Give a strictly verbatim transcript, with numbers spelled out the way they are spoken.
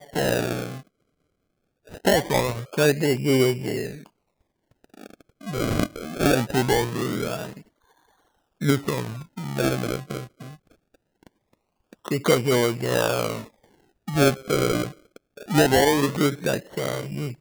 Pekala, kaliteli gelecek. Mektup oldu yani. Lütfen, dikkat olacağım. Ve doğru dikkat